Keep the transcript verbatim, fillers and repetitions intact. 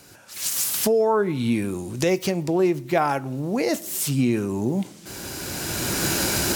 for you. They can believe God with you